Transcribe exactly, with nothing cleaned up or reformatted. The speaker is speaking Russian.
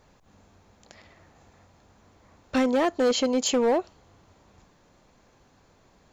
понятно еще ничего